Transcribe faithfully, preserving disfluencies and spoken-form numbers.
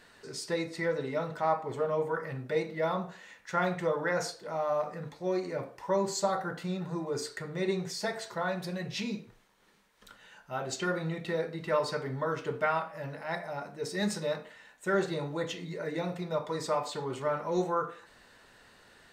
It states here that a young cop was run over in Bat Yam trying to arrest an uh, employee of pro soccer team who was committing sex crimes in a Jeep. Uh, disturbing new details have emerged about an, uh, this incident Thursday in which a young female police officer was run over.